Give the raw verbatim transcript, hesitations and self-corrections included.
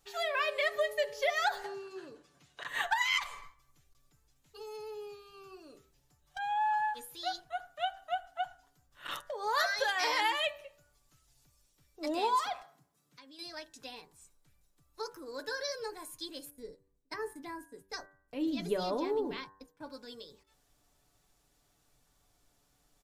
Actually, ride Netflix and chill. You see? What I the heck? What? I really like to dance. 僕踊るのが好きです。Dance, dance. So, if you ever see a jumping rat, it's probably me.